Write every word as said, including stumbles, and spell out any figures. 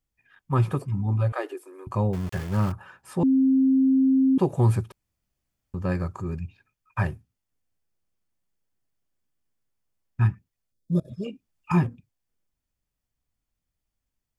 まあ、一つの問題解決に向かおうみたいな、そういうことをコンセプトの大学でした。はい。はい。まあ、えはい。